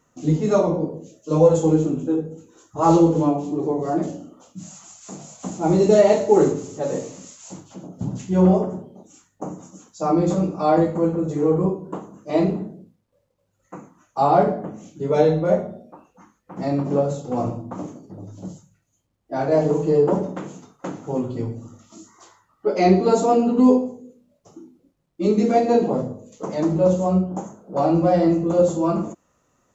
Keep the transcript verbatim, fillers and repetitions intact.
लिखिदबाको लगरे solution ভাল হ'ব তোমালোকৰ কাৰণে আমি যেতিয়া এড কৰিম ইয়াতে কি হ'ব summation r equal to zero to n r divided by n plus one ইয়াতে আহিব কি আহিব whole cube তো n plus one to independent হয় তো n plus one one by n plus one